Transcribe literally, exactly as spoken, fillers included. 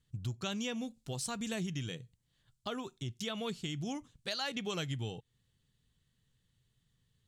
দোকানীয়ে মোক পচা বিলাহী দিলে আৰু এতিয়া মই সেইবোৰ পেলাই দিব লাগিব